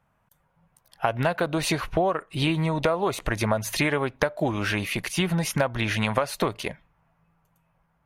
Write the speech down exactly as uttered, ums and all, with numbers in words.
Однако до сих пор ей не удалось продемонстрировать такую же эффективность на Ближнем Востоке.